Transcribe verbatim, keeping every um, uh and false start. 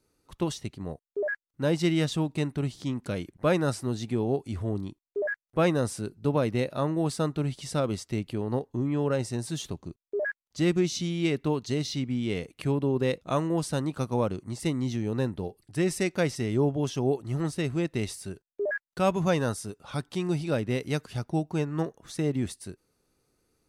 と指摘も。ナイジェリア証券取引委員会バイナンスの事業を違法に。バイナンスドバイで暗号資産取引サービス提供の運用ライセンス取得。 ジェーブイシーイーエー と ジェーシービーエー 共同で暗号資産に関わるにせんにじゅうよねんど税制改正要望書を日本政府へ提出。カーブファイナンスハッキング被害で約ひゃくおくえんの不正流出。